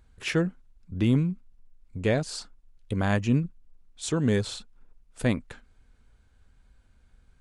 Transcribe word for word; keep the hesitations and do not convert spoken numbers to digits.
picture, dim, guess, imagine, surmise, think.